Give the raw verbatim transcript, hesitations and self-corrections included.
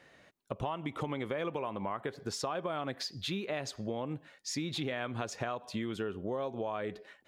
Upon becoming available on the market, the Sibionics G S one C G M has helped users worldwide